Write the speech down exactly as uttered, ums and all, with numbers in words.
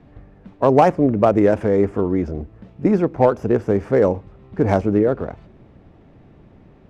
are licensed by the F A A for a reason. These are parts that, if they fail, could hazard the aircraft.